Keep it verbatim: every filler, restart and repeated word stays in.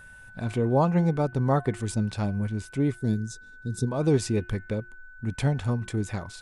After wandering about the market for some time with his three friends and some others he had picked up, returned home to his house.